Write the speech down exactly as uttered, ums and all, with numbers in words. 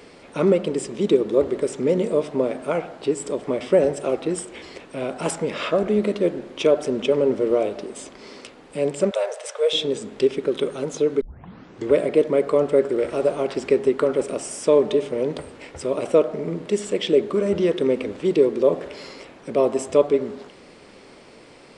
I'm making this video blog because many of my artists, of my friends artists, uh, ask me, how do you get your jobs in German varieties? And sometimes this question is difficult to answer because the way I get my contract, the way other artists get their contracts are so different. So I thought mm, this is actually a good idea to make a video blog about this topic.